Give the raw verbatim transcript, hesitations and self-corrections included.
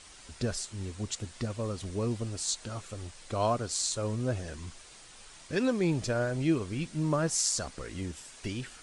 the destiny of which the devil has woven the stuff and God has sewn the hem. In the meantime, you have eaten my supper, you thief.